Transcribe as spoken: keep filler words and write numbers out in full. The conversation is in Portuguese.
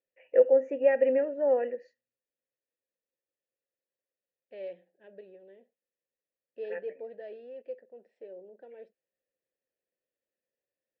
eu consegui abrir meus olhos. É, abriu, né? E aí, depois daí, o que que aconteceu? Nunca mais